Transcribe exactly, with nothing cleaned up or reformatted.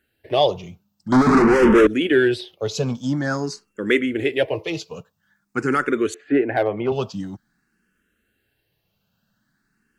technology. We live in a world where leaders are sending emails or maybe even hitting you up on Facebook, but they're not going to go sit and have a meal with you